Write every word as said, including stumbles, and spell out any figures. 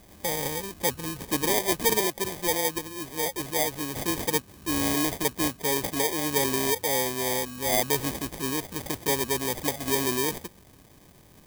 Paprýčku drogu. Prvne kurikulum izlazi u susret i mi smo tu koji smo uveli božićnicu i uskršnjicu. Ove godine smo podijelili